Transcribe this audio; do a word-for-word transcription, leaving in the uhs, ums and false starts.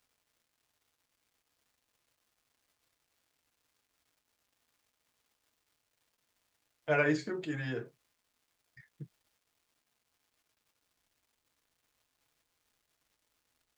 Era isso que eu queria.